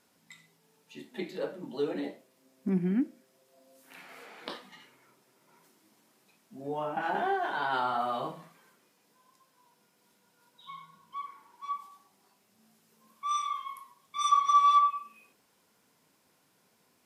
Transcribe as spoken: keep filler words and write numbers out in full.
She's picked it up and blew in it? Mm-hmm. Wow.